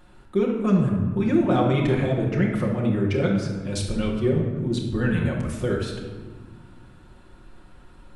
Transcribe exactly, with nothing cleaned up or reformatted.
Good woman, will you allow me to have a drink from one of your jugs? Asked Pinocchio, who was burning up with thirst.